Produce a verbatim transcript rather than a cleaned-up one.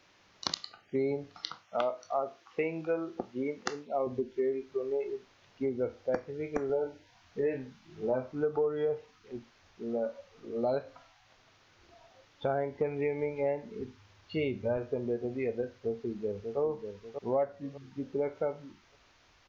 Gene. Uh, a single gene in a detailed clone it gives a specific result. It is less laborious, it's le less time consuming, and it's cheap as compared to the other procedures. So, what is the crux of